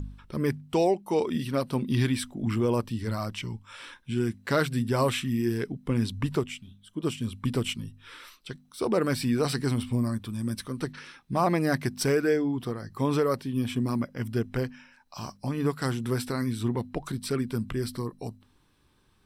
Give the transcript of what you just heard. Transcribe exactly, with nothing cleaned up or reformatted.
Tam je toľko ich na tom ihrisku, už veľa tých hráčov, že každý ďalší je úplne zbytočný, skutočne zbytočný. Čak zoberme si, zase keď sme spomínali to Nemecko, tak máme nejaké cé dé ú, ktorá je konzervatívnejšie, máme ef dé pé a oni dokážu dve strany zhruba pokryť celý ten priestor od